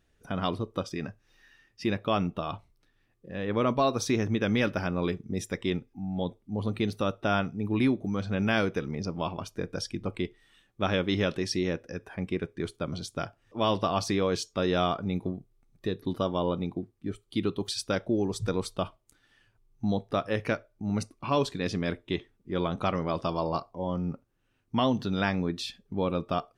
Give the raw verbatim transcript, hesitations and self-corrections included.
hän halusi ottaa siinä, siinä kantaa. Ja voidaan palata siihen, että mitä mieltä hän oli mistäkin, mutta minusta on kiinnostavaa, että tämä niin liukui myös hänen näytelmiinsä vahvasti, että tässäkin toki vähän jo vihjeltiin siihen, että, että hän kirjoitti just tämmöisestä valta-asioista ja niin kuin tietyllä tavalla niin kuin just kidutuksesta ja kuulustelusta, mutta ehkä mun mielestä hauskin esimerkki jollain karmivalla tavalla on Mountain Language vuodelta